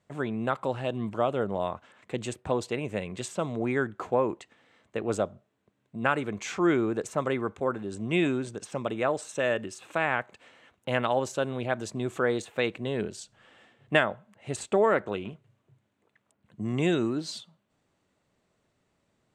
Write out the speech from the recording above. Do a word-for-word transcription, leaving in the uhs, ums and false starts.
every knucklehead and brother-in-law could just post anything, just some weird quote that was a not even true, that somebody reported as news, that somebody else said is fact, and all of a sudden we have this new phrase, fake news. Now, historically, news